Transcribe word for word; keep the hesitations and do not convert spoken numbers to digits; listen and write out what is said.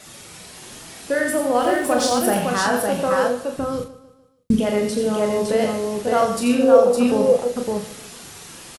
There's a lot of There's questions, lot of I, questions have, I have about get into it a little bit, but I'll do I'll do a couple.